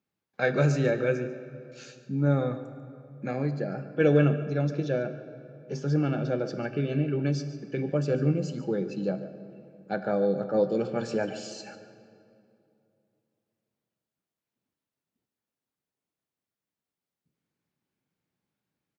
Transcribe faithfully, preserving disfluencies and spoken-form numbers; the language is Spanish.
Algo así, algo así. No, no, y ya. Pero bueno, digamos que ya esta semana, o sea, la semana que viene, lunes, tengo parcial lunes y jueves y ya. Acabo, acabo todos los parciales.